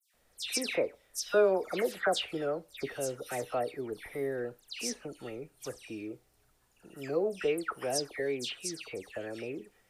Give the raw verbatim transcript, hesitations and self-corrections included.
cheesecake. So I made the Frappuccino because I thought it would pair decently with the no-bake raspberry cheesecake that I made.